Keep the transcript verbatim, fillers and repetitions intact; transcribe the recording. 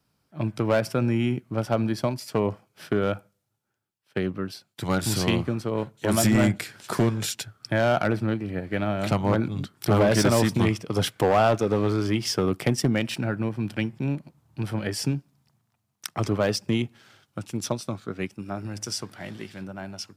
Und du weißt dann nie, was haben die sonst so für Fables? Du meinst Musik so und so. Ja, Musik, manchmal, Kunst. Ja, alles Mögliche, genau. Ja. Klamotten. Du weißt dann oft nicht, oder Sport oder was weiß ich so. Du kennst die Menschen halt nur vom Trinken und vom Essen, aber du weißt nie, was den sonst noch bewegt. Und manchmal ist das so peinlich, wenn dann einer so